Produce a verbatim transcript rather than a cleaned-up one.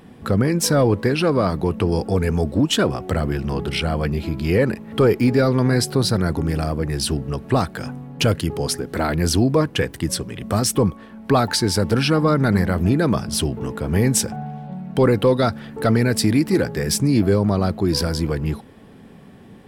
Kamenca otežava, gotovo onemogućava pravilno održavanje higijene. To je idealno mesto za nagomilavanje zubnog plaka. Čak i posle pranja zuba, četkicom ili pastom, plak se zadržava na neravninama zubnog kamenca. Pored toga, kamenac iritira tesni i veoma lako izaziva njih